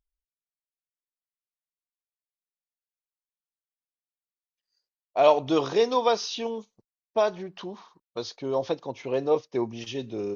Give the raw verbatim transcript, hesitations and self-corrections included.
Alors, de rénovation, pas du tout. Parce que, en fait, quand tu rénoves, tu es obligé de,